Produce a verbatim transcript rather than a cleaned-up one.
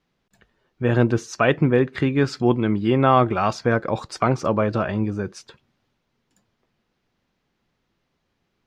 Während des Zweiten Weltkrieges wurden im Jenaer Glaswerk auch Zwangsarbeiter eingesetzt.